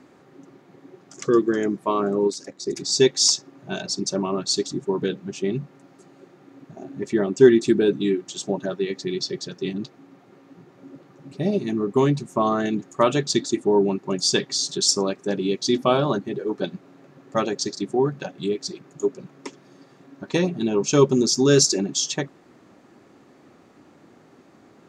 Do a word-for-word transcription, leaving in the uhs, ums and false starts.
program files x eighty-six uh, since I'm on a sixty-four bit machine. Uh, if you're on thirty-two bit, you just won't have the x eighty-six at the end. Okay, and we're going to find Project sixty-four one point six. Just select that E X E file and hit open. Project sixty-four dot E X E, open. Okay, and it'll show up in this list, and it's checked